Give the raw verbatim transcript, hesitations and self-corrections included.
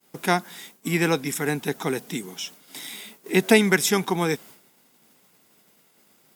y de los diferentes colectivos. Esta inversión, como decía,